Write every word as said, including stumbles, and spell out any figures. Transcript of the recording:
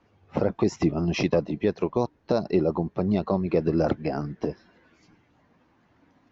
Fra questi vanno citati Pietro Cotta e la Compagnia Comica dell'Argante.